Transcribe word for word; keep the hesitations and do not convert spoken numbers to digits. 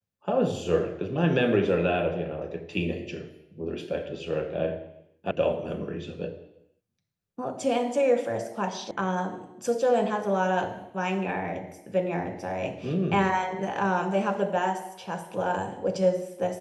How is Zurich? Because my memories are that of, you know, like a teenager with respect to Zurich. I adult memories of it. Well, to answer your first question, um, Switzerland has a lot of vineyards, vineyards, sorry, Mm. and um, they have the best Chesla, which is this